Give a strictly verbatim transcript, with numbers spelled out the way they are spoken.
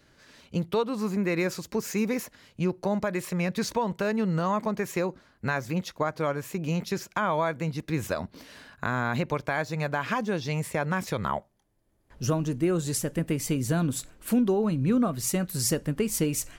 em todos os endereços possíveis e o comparecimento espontâneo não aconteceu nas vinte e quatro horas seguintes à ordem de prisão. A reportagem é da Rádio Agência Nacional. João de Deus, de setenta e seis anos, fundou em mil novecentos e setenta e seis